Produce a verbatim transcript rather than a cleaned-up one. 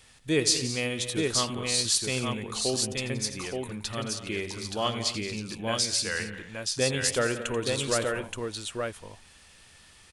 This he managed to this accomplish, sustaining the cold intensity of Quintana's gaze as long as he deemed it necessary. Then he started towards his rifle.